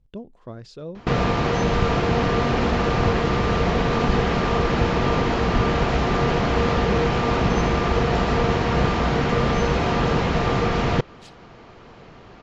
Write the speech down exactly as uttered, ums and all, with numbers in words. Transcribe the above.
Don't cry so.